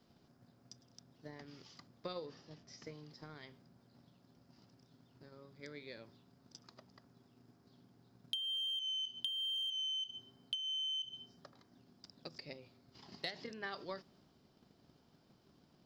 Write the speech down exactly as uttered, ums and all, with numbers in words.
them both at the same time. So here we go. Okay, that did not work.